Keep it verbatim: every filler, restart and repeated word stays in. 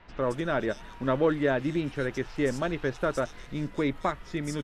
straordinaria, una voglia di vincere che si è manifestata in quei pazzi minuti